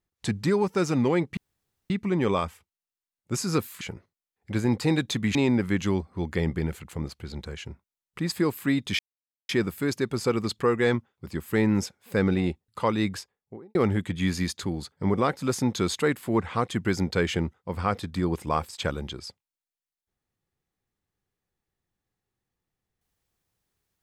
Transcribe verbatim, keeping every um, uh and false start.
to deal with those annoying pe people in your life. This is a fiction. It is intended to be any individual who will gain benefit from this presentation. Please feel free to share the first episode of this program with your friends, family, colleagues, or anyone who could use these tools and would like to listen to a straightforward how-to presentation of how to deal with life's challenges.